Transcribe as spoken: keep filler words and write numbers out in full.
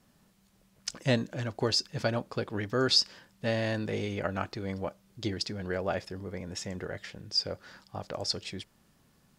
And, and of course, if I don't click reverse, then they are not doing what gears do in real life. They're moving in the same direction. So I'll have to also choose.